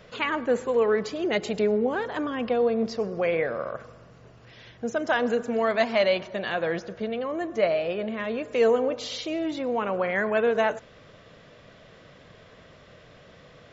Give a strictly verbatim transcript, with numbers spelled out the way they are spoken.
have this little routine that you do. What am I going to wear? And sometimes it's more of a headache than others, depending on the day and how you feel and which shoes you want to wear, and whether that's